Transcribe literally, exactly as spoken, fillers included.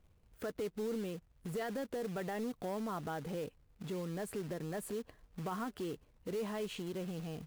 فتح پور میں زیادہ تر بڈانی قوم آباد ہے جو نسل در نسل وہاں کے رہائشی رہے ہیں۔